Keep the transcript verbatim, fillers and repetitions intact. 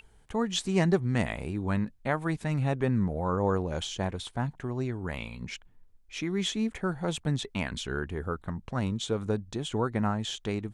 Towards the end of May, when everything had been more or less satisfactorily arranged, she received her husband's answer to her complaints of the disorganized state of